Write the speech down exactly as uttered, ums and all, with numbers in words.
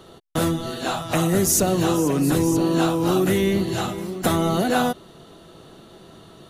ऐसा वो नूरी तारा